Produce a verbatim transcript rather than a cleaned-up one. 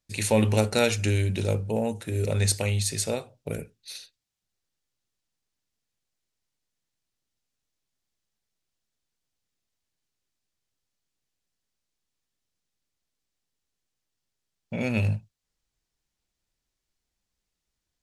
qui font le braquage de, de la banque euh, en Espagne, c'est ça? Ouais. Mhm.